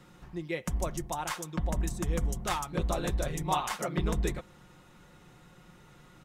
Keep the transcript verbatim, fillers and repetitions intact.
Ninguém pode parar quando o pobre se revoltar. Meu talento é rimar, pra mim não tem